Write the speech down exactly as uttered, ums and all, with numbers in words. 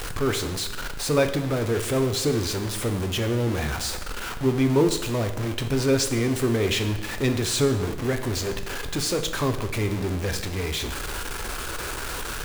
Persons selected by their fellow citizens from the general mass will be most likely to possess the information and discernment requisite to such complicated investigation.